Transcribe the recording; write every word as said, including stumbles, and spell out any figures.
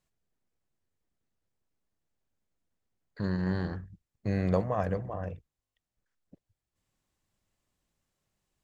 Ừ. Ừ, đúng rồi, đúng rồi.